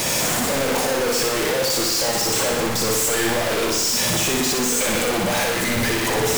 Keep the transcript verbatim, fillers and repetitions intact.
Inequality also solves the problems of free riders, cheaters and ill-behaving people.